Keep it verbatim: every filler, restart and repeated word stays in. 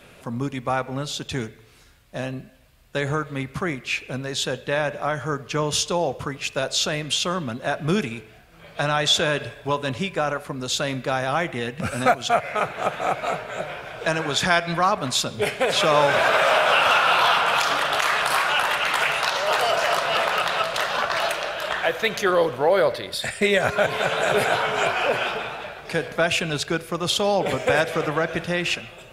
from Moody Bible Institute, and they heard me preach, and they said, "Dad, I heard Joe Stoll preach that same sermon at Moody." And I said, "Well, then he got it from the same guy I did," and it was, and it was Haddon Robinson. So, I think you're owed royalties. Yeah. Confession is good for the soul, but bad for the reputation.